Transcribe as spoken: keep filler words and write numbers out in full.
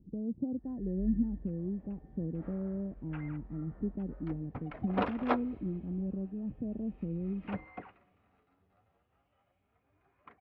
de cerca. Ledesma se dedica sobre todo a, al azúcar y a la producción de papel, y en cambio Roque Acerro se dedica